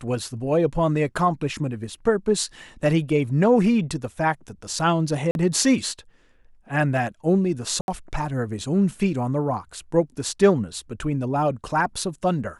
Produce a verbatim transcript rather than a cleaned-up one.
was the boy upon the accomplishment of his purpose that he gave no heed to the fact that the sounds ahead had ceased, and that only the soft patter of his own feet on the rocks broke the stillness between the loud claps of thunder.